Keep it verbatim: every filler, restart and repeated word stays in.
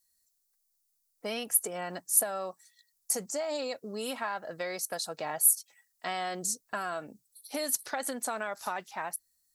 Thanks, Dan. So today we have a very special guest, and um, his presence on our podcast